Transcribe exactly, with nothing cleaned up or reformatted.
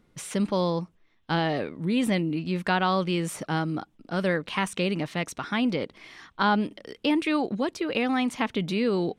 simple uh, reason. You've got all these um, other cascading effects behind it. Um, Andrew, what do airlines have to do